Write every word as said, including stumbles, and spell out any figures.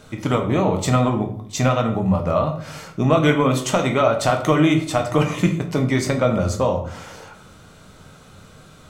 있더라고요. 지나가는, 지나가는 곳마다 음악 앨범에서 차디가 잣걸리 잣걸리 했던 게 생각나서